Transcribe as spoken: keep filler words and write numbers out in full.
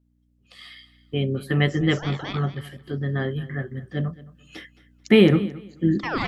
Eh, no se meten de pronto con los defectos de nadie, realmente no. Pero l-